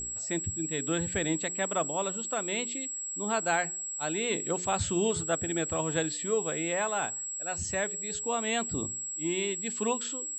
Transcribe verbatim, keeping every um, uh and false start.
cento e trinta e dois, referente a quebra-mola, justamente no radar. Ali eu faço uso da perimetral Rogério Silva e ela, ela serve de escoamento e de fluxo